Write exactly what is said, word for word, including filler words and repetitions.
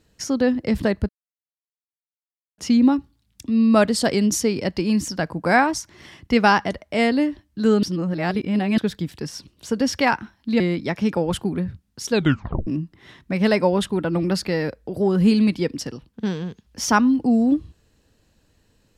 det efter et par timer, måtte så indse, at det eneste, der kunne gøres, det var, at alle ledelserne havde lært hinanden skulle skiftes. Så det sker lige. Jeg kan ikke overskue det. Slet ikke. Men jeg kan heller ikke overskue, at der er nogen, der skal rode hele mit hjem til. Mm. Samme uge